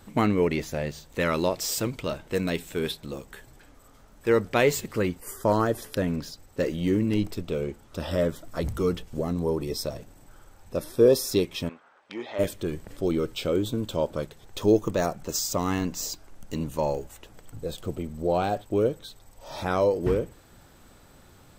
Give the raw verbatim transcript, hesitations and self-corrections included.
One World essays. They're a lot simpler than they first look. There are basically five things that you need to do to have a good One World essay. The first section, you have to, for your chosen topic, talk about the science involved. This could be why it works, how it works,